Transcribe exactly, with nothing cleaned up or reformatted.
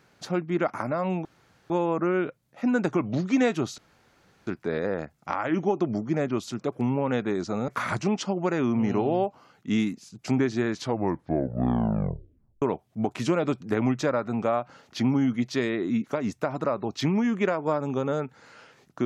설비를 안 한 거를 했는데 그걸 묵인해 줬을 때, 알고도 묵인해 줬을 때 공무원에 대해서는 가중처벌의 의미로 음. 이 중대재해처벌법을 뭐 기존에도 뇌물죄라든가 직무유기죄가 있다 하더라도, 직무유기라고 하는 거는